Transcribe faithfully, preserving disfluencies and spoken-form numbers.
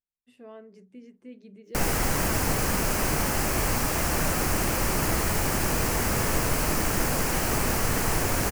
Şu an ciddi ciddi gideceğim.